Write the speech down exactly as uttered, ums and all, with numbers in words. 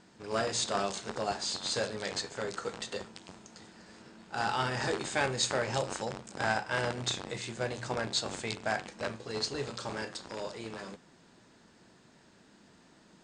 The layer style for the glass certainly makes it very quick to do. Uh, I hope you found this very helpful, uh, and if you've any comments or feedback, then please leave a comment or email me.